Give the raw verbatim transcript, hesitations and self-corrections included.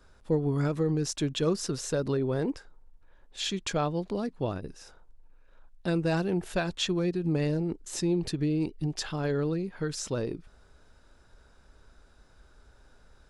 For wherever Mister Joseph Sedley went, she traveled likewise, and that infatuated man seemed to be entirely her slave.